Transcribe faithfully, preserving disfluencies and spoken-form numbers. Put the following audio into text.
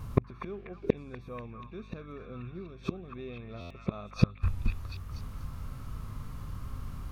We moeten veel op in de zomer, dus hebben we een nieuwe zonnewering laten plaatsen.